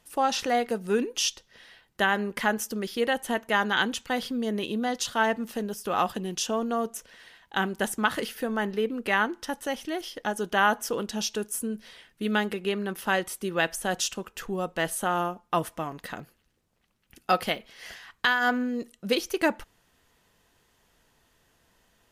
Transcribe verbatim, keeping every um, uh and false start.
Vorschläge wünscht, dann kannst du mich jederzeit gerne ansprechen, mir eine E-Mail schreiben, findest du auch in den Shownotes. Ähm, das mache ich für mein Leben gern tatsächlich, also da zu unterstützen, wie man gegebenenfalls die Website-Struktur besser aufbauen kann. Okay, ähm, wichtiger Punkt.